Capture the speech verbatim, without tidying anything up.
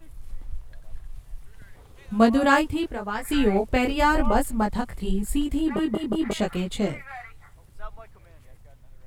મદુરાઈથી પ્રવાસીઓ પેરિયાર બસ મથકથી સીધી બી શકે છે.